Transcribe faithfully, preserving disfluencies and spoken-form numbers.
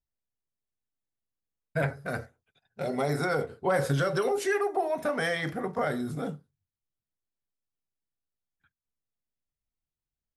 É, mas, é, ué, você já deu um giro bom também aí pelo país, né?